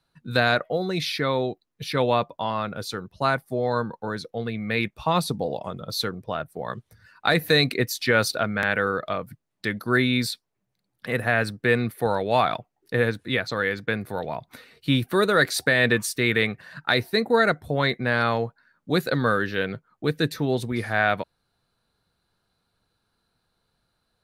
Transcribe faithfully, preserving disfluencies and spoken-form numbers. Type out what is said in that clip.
that only show show up on a certain platform or is only made possible on a certain platform. I think it's just a matter of degrees. It has been for a while. It has, yeah, sorry, it has been for a while. He further expanded, stating, I think we're at a point now with immersion, with the tools we have